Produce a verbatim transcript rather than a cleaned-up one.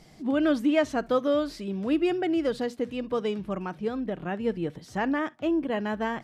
Buenos días a todos y muy bienvenidos a este tiempo de información de Radio Diocesana en Granada